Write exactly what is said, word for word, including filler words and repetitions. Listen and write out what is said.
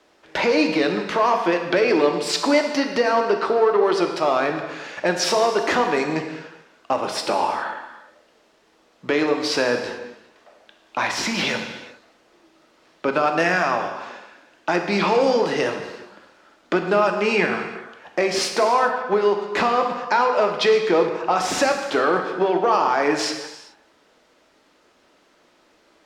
pagan prophet Balaam squinted down the corridors of time and saw the coming of a star. Balaam said, I see him, but not now. I behold him, but not near. A star will come out of Jacob, a scepter will rise